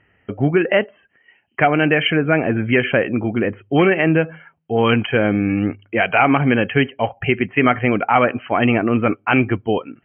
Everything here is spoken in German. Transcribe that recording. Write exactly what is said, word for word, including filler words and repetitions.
Google Ads, kann man an der Stelle sagen. Also wir schalten Google Ads ohne Ende. Und ähm, ja, da machen wir natürlich auch P P C-Marketing und arbeiten vor allen Dingen an unseren Angeboten.